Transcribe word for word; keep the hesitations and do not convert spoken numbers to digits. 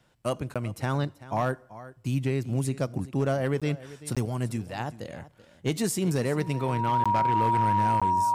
up and coming talent, art, D Js, música, cultura, everything. So they want to do that there. It just seems that everything going on in Barrio Logan right now is